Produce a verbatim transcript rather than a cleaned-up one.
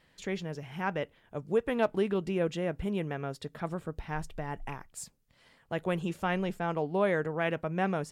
administration has a habit of whipping up legal D O J opinion memos to cover for past bad acts. Like when he finally found a lawyer to write up a memo